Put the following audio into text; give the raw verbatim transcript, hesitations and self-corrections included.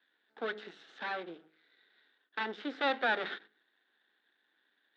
Poetry Society. And she said that